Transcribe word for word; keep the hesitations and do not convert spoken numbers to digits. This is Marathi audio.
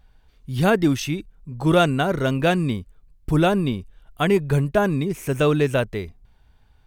ह्या दिवशी गुरांना रंगांनी, फुलांनी आणि घंटांनी सजवले जाते.